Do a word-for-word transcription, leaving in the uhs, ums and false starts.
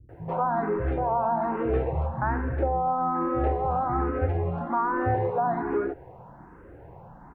and gone, my life was